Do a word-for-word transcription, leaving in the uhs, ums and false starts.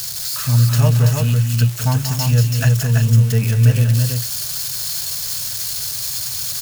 Chromatography, the quantity of ethylene they emitted.